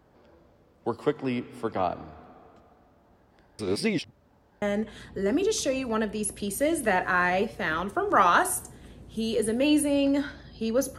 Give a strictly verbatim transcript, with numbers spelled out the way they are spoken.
were quickly forgotten. And let me just show you one of these pieces that I found from Ross. He is amazing. He was